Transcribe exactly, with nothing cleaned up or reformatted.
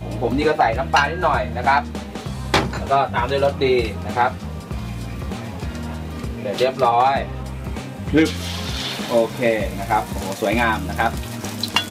ผมนี่ก็ใส่น้ำปลานิดหน่อยนะครับแล้วก็ตามด้วยรสดีนะครับเดี๋ยวเรียบร้อยลึกโอเคนะครับโอ้สวยงามนะครับ